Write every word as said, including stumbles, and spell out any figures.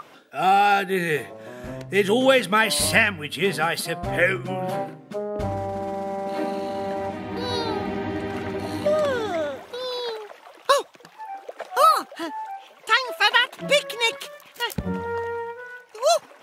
Ah, uh, there's always my sandwiches, I suppose. Oh! Oh! Time for that picnic!